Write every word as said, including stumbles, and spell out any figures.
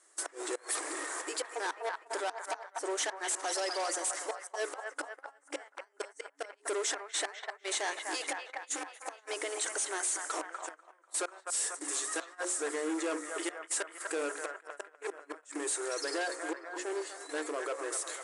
دیگه روشن از فضای باز است. اندازه تاریک روشن روشن میشه. یک چون مکانیش قسم است. دیجیتال است. دیگه اینجا یک سر میشه. دیگه روشنش نکنم گپ نیست.